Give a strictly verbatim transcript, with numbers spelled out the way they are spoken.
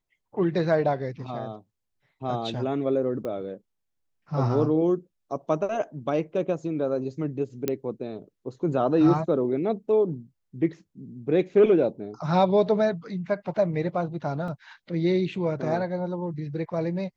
उल्टे साइड आ गए थे शायद। हाँ हाँ, अच्छा। ढलान वाले रोड पे आ गए। हाँ अब वो हाँ रोड, अब पता है बाइक का क्या सीन रहता है, जिसमें डिस्क ब्रेक होते हैं, उसको ज्यादा यूज हाँ करोगे ना तो डिस्क ब्रेक फेल हो जाते हैं। हाँ, वो तो मैं इनफैक्ट पता है मेरे पास भी था ना। तो ये इशू आता है यार, हाँ अगर मतलब वो डिस्क ब्रेक वाले में